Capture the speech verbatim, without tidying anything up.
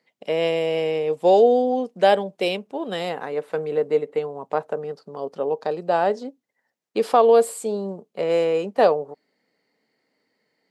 Eh, vou dar um tempo, né, aí a família dele tem um apartamento numa outra localidade, e falou assim, eh, então